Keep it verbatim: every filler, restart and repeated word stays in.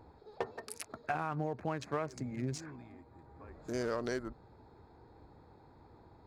Ah, more points for us to use. Yeah, I need it.